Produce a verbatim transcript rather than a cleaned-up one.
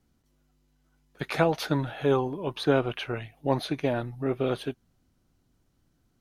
The Calton Hill Observatory once again reverted to